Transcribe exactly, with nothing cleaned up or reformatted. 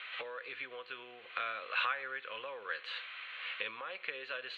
or if you want to uh, higher it or lower it. In my case, I decided